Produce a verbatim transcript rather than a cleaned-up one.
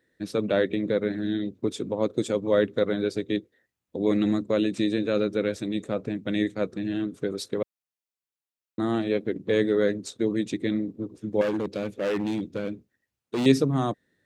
सब डाइटिंग कर रहे हैं, कुछ बहुत कुछ अवॉइड कर रहे हैं, जैसे कि वो नमक वाली चीज़ें ज़्यादातर ऐसे नहीं खाते हैं, पनीर खाते हैं, फिर उसके बाद ना, या फिर एग वेग्स जो भी चिकन बॉइल्ड होता है, फ्राइड नहीं होता है, तो ये सब हाँ